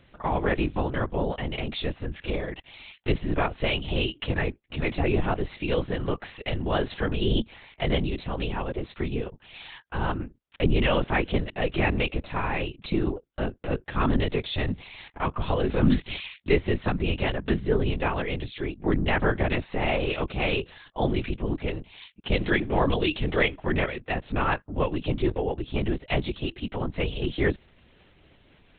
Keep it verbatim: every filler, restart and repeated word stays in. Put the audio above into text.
already vulnerable and anxious and scared. This is about saying, hey, can I can I tell you how this feels and looks and was for me, and then you tell me how it is for you. Um, and, you know, if I can, again, make a tie to a, a common addiction, alcoholism, this is something, again, a bazillion dollar industry. We're never going to say, okay, only people who can, can drink normally can drink. We're never, that's not what we can do, but what we can do is educate people and say, hey, here's